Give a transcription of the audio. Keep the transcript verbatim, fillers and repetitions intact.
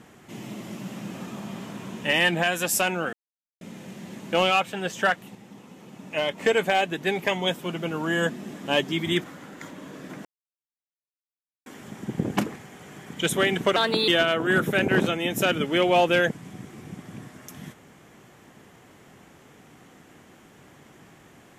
and has a sunroof. The only option this truck uh, could have had that didn't come with would have been a rear uh, D V D. Just waiting to put on the uh, rear fenders on the inside of the wheel well there.